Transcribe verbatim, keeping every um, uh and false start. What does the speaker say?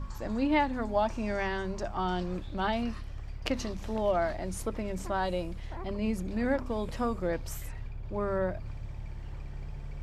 And we had her walking around on my kitchen floor and slipping and sliding, and these Miracle toe grips were